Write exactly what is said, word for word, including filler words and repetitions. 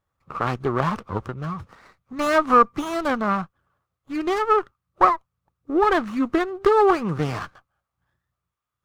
cried the Rat, open-mouthed. "Never been in a... You never... Well, what have you been doing, then?"